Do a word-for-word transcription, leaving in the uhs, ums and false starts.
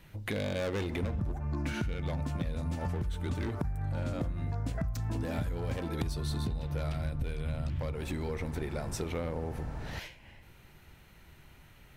Jeg velger nok bort langt mer enn hva folk skulle tro. Og det er jo heldigvis også sånn at jeg etter et par og tjue år som freelancer så